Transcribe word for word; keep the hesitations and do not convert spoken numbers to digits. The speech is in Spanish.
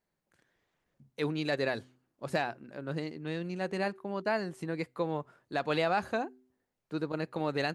Es unilateral. O sea, no, no es, no es unilateral como tal, sino que es como la polea baja, tú te pones como delante